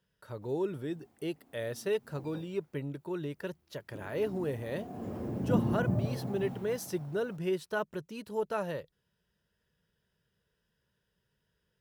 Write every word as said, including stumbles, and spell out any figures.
खगोलविद एक ऐसे खगोलीय पिंड को लेकर चकराए हुए हैं जो हर बीस मिनट में सिग्नल भेजता प्रतीत होता है।